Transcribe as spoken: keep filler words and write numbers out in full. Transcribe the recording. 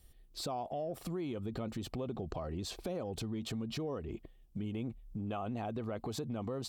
saw all three of the country's political parties fail to reach a majority, meaning none had the requisite number of